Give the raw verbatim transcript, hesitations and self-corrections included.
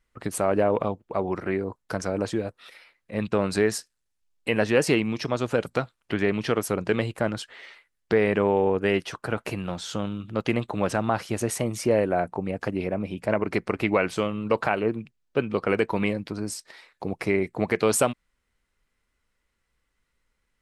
porque estaba ya a- aburrido, cansado de la ciudad. Entonces, en la ciudad sí hay mucho más oferta, inclusive hay muchos restaurantes mexicanos, pero de hecho creo que no son, no tienen como esa magia, esa esencia de la comida callejera mexicana, porque, porque igual son locales, pues, locales de comida, entonces como que, como que todo está